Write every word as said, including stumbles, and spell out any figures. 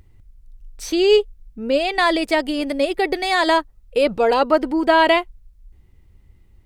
छी! में नाले चा गेंद नेईं कड्ढने आह्‌ला। एह् बड़ा बदबूदार ऐ।